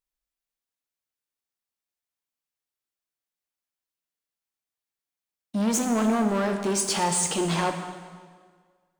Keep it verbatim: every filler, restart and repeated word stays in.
Using one or more of these tests can help